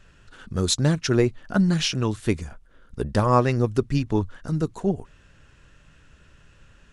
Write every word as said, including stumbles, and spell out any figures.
Most naturally, a national figure, the darling of the people and the court.